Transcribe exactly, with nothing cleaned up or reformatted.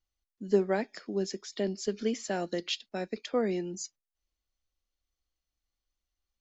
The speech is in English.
The wreck was extensively salvaged by Victorians.